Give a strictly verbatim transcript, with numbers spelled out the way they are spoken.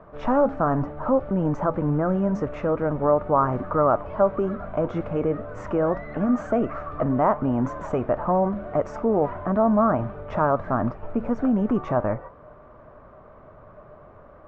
Child Fund HOPE means helping millions of children worldwide grow up healthy, educated, skilled, and safe. And that means safe at home, at school, and online. Child Fund, because we need each other.